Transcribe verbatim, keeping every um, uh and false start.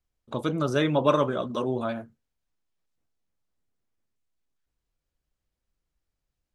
ثقافتنا زي ما بره بيقدروها يعني.